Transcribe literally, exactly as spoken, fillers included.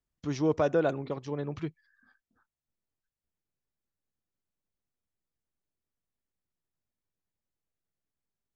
peut jouer au paddle à longueur de journée non plus.